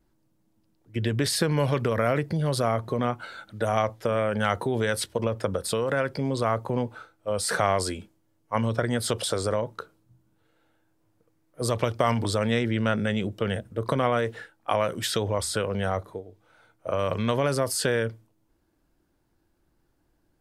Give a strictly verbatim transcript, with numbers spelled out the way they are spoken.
Kdyby si mohl do realitního zákona dát nějakou věc podle tebe, co realitnímu zákonu schází? Máme ho tady něco přes rok, zaplať pánbu za něj, víme, není úplně dokonalej, ale už souhlasí o nějakou uh, novelizaci.